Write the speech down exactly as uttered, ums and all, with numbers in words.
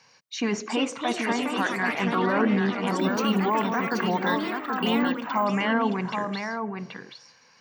She was paced by training partner and below knee M E T world record holder Amy Palomero Winters.